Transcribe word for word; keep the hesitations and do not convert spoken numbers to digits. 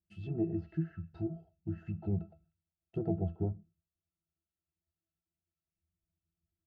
Je me dis, mais est-ce que je suis pour ou je suis contre? Toi, t'en penses quoi?